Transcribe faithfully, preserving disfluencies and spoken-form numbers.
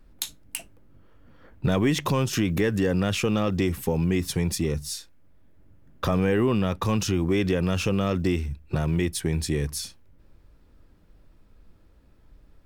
Na which country get their National Day for May twentieth? Cameroon na country wey their National Day na May twentieth.